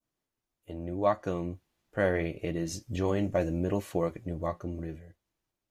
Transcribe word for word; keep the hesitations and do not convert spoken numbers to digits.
In Newaukum Prairie it is joined by the Middle Fork Newaukum River.